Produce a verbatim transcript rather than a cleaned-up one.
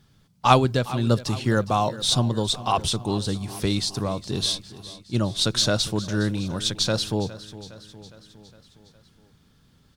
I would definitely love to hear about some of those obstacles that you faced throughout this, you know, successful journey or successful